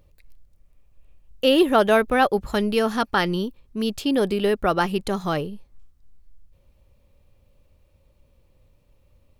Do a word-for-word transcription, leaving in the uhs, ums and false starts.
এই হ্ৰদৰ পৰা ওফন্দি অহা পানী মিথি নদীলৈ প্ৰৱাহিত হয়।